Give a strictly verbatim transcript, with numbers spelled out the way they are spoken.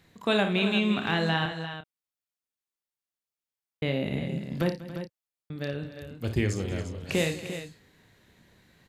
כל המימים על ה... בת... בת... בת... בת... כן, כן.